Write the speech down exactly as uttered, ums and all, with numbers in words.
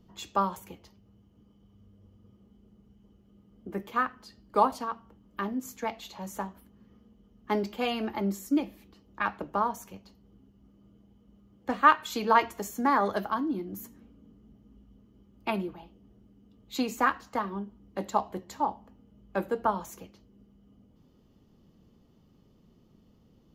basket. The cat got up and stretched herself, and came and sniffed at the basket. Perhaps she liked the smell of onions. Anyway, she sat down atop the top of the basket.